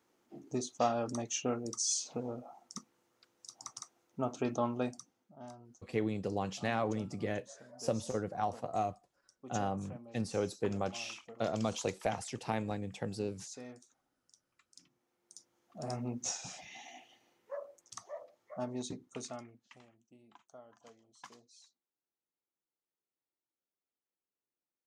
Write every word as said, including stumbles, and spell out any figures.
this file, make sure it's uh, not read-only. And okay, we need to launch now. We need to get some sort of alpha up, um, and so it's been much a much like faster timeline in terms of. And I'm using, because I'm A M D card, I use this.